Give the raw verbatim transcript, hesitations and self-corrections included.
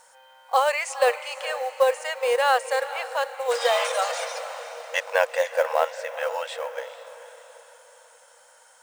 और इस लड़की के ऊपर से मेरा असर भी खत्म हो जाएगा। इतना कहकर मानसी बेहोश हो गई।